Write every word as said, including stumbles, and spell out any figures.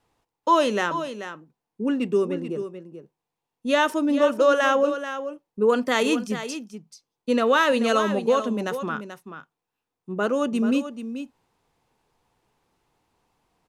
oy lamɗo wulni domel ngel yaafo mi ngol ɗo lawol mi wonta yejjid ina wawi nyalawmo goto mi nafma mbarodi mi